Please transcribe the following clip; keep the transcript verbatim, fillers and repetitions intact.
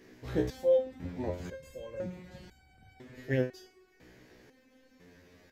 Hit fall, not hit fallen. Hit.